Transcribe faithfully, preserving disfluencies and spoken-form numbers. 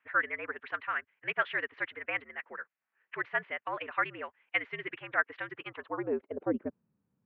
heard in their neighborhood for some time, and they felt sure that the search had been abandoned in that quarter. Towards sunset, all ate a hearty meal, and as soon as it became dark, the stones at the entrance were removed, and the party crept